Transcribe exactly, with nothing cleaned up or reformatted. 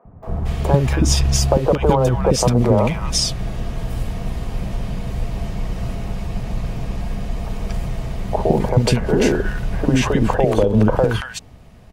Because spike up here when I place on the ground. House. Cool temperature. Should be pretty cold out in the car.